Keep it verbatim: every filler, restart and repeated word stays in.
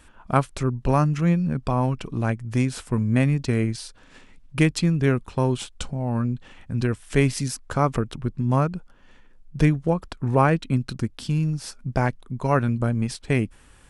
After blundering about like this for many days, getting their clothes torn and their faces covered with mud, they walked right into the king's back garden by mistake.